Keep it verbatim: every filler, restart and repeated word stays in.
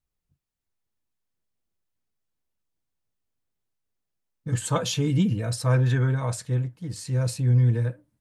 Yok, sa- şey değil ya, sadece böyle askerlik değil, siyasi yönüyle